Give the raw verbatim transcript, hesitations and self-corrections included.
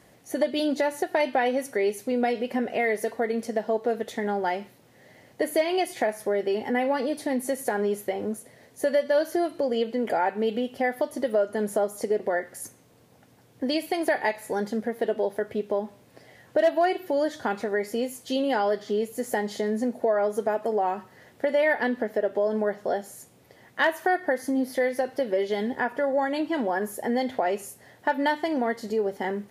so that being justified by his grace, we might become heirs according to the hope of eternal life. The saying is trustworthy, and I want you to insist on these things, so that those who have believed in God may be careful to devote themselves to good works. These things are excellent and profitable for people. But avoid foolish controversies, genealogies, dissensions, and quarrels about the law, for they are unprofitable and worthless. As for a person who stirs up division, after warning him once and then twice, have nothing more to do with him,